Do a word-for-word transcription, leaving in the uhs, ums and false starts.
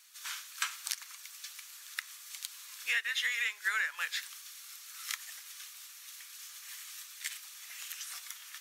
Yeah, this year you didn't grow that much.